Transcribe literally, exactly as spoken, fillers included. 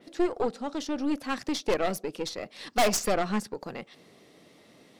توی اتاقش رو روی تختش دراز بکشه و استراحت بکنه.